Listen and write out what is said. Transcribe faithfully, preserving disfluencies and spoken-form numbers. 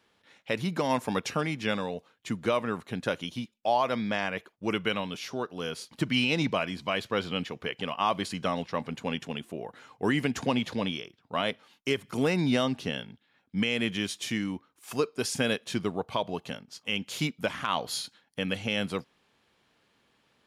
Had he gone from attorney general to governor of Kentucky, he automatic would have been on the short list to be anybody's vice presidential pick. You know, obviously Donald Trump in twenty twenty-four or even twenty twenty-eight, right? If Glenn Youngkin manages to flip the Senate to the Republicans and keep the House in the hands of